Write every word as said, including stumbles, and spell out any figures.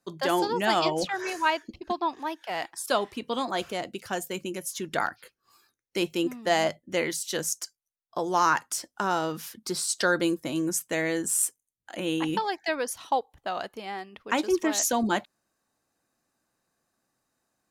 don't know. Like, answer me why people don't like it. So people don't like it because they think it's too dark. They think mm. that there's just a lot of disturbing things. There is a. I felt like there was hope though at the end. Which I think is there's what... so much.